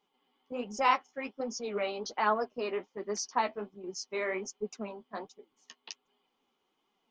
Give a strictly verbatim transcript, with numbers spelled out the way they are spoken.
The exact frequency range allocated for this type of use varies between countries.